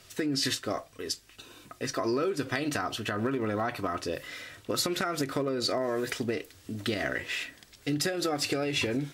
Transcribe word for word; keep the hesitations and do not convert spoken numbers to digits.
things just got, it's, it's got loads of paint apps, which I really, really like about it, but sometimes the colours are a little bit garish. In terms of articulation,